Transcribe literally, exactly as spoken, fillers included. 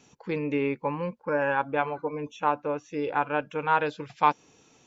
Quindi comunque abbiamo cominciato sì, a ragionare sul fatto.